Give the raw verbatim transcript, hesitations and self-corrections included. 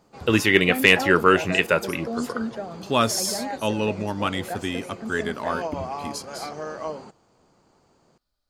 At least you're getting a fancier version if that's what you prefer. Plus a little more money for the upgraded art pieces.